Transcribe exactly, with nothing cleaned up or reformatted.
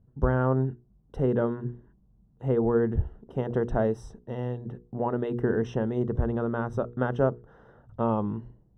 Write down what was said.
Brown, Tatum, Hayward, Cantor, Tice, and Wanamaker or Shemi, depending on the mass- matchup. Um,